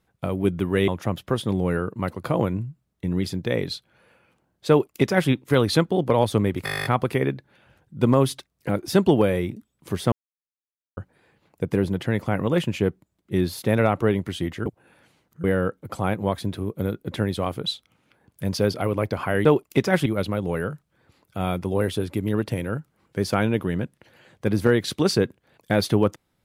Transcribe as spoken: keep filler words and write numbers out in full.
uh, with the raid on Trump's personal lawyer, Michael Cohen, in recent days. So it's actually fairly simple, but also maybe complicated. The most uh, simple way for someone that there's an attorney-client relationship is standard operating procedure, where a client walks into an attorney's office and says, I would like to hire you. So it's actually you as my lawyer. Uh, the lawyer says, give me a retainer. They sign an agreement that is very explicit as to what